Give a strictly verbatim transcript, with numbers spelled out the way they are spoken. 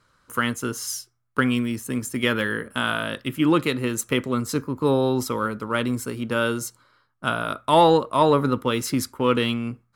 Francis bringing these things together. Uh, if you look at his papal encyclicals or the writings that he does, uh, all all over the place, he's quoting